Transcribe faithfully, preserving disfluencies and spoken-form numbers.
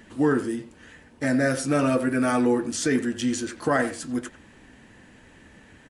worthy, and that's none other than our Lord and Savior Jesus Christ, which